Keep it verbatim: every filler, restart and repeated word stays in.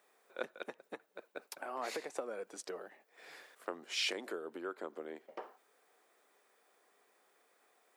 Oh, I think I saw that at the store. From Schenker Beer Company.